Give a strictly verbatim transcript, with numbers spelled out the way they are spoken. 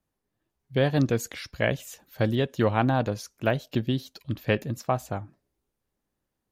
Während des Gesprächs verliert Johanna das Gleichgewicht und fällt ins Wasser.